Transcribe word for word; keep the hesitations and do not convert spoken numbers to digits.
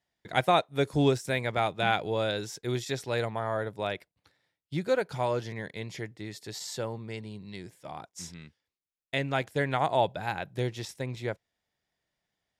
I thought the coolest thing about that was it was just laid on my heart of like, you go to college and you're introduced to so many new thoughts. Mm-hmm. And like, they're not all bad. They're just things you have